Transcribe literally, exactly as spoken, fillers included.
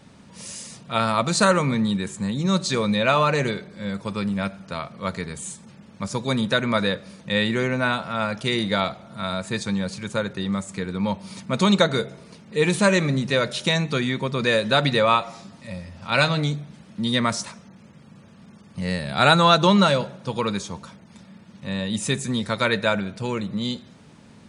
アブシャロムにですね、命を狙われることになったわけです。まあ、そこに至るまで、えー、いろいろな経緯が聖書には記されていますけれども、まあ、とにかくエルサレムにては危険ということで、ダビデは、えー、荒野に逃げました。えー、荒野はどんなところでしょうか。えー、一節に書かれてある通りに、